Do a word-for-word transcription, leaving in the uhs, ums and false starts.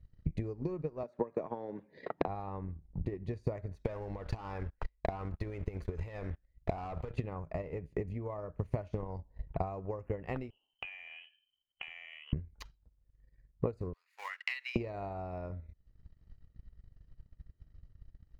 do a little bit less work at home, um, just so I can spend a little more time um, doing things with him. Uh, but you know, if if you are a professional uh, worker in any what's the word for it? Any uh,